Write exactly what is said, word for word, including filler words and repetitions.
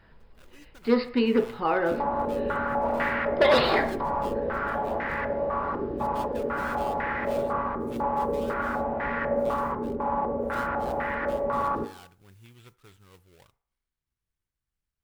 Just be the part of when he was a prisoner of war.